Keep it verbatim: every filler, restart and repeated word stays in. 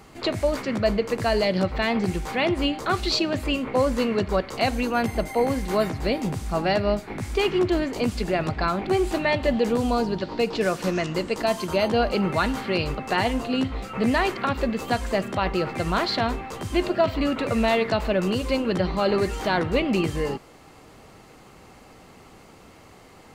Picture posted by Deepika led her fans into frenzy after she was seen posing with what everyone supposed was Vin. However, taking to his Instagram account, Vin cemented the rumors with a picture of him and Deepika together in one frame. Apparently, the night after the success party of Tamasha, Deepika flew to America for a meeting with the Hollywood star Vin Diesel.